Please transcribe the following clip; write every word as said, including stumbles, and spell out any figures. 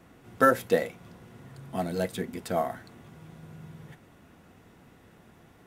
Birthday on electric guitar.